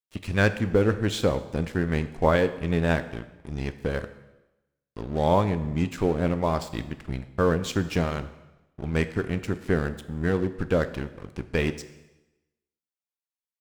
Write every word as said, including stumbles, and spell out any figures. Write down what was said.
She cannot do better herself than to remain quiet and inactive in the affair. The long and mutual animosity between her and Sir John will make her interference merely productive of debates